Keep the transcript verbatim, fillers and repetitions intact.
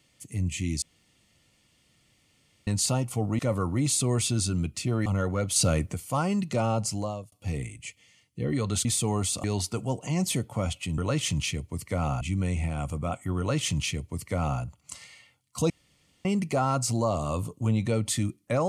in Jesus. Insightful. Discover resources and material on our website, the Find God's Love page. There you'll discover resources that will answer questions relationship with God you may have about your relationship with God. Click Find God's Love when you go to L